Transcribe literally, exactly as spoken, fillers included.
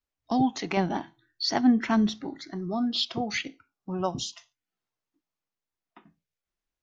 Altogether, seven transports and one storeship were lost.